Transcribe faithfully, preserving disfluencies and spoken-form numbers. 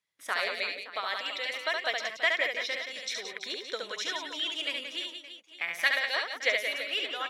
Side में party dress पर पचहत्तर प्रतिशत की छूट की तो मुझे उम्मीद ही नहीं थी। ऐसा लगा जैसे मेरी